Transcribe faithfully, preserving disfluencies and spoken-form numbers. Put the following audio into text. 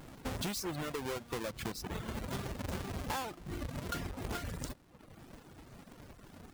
Juice is another word for electricity. Oh.